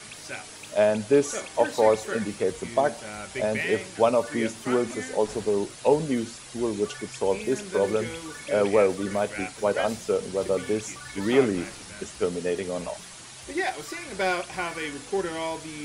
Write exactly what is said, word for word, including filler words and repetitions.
And this, of course, indicates a bug. And if one of these tools is also the only tool which could solve this problem, uh, well, we might be quite uncertain whether this really is terminating or not. But yeah, I was saying about how they recorded all the